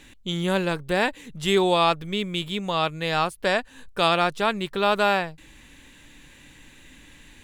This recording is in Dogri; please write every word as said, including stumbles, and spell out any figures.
इ'यां लगदा ऐ जे ओह् आदमी मिगी मारने आस्तै कारा चा निकला दा ऐ।